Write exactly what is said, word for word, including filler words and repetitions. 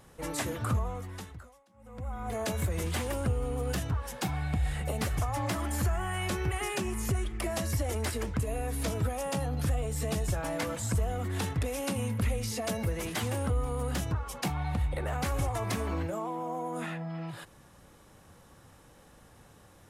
Into cold, cold water for you. And all time may take us into different places, I will still be patient with you. And I hope you know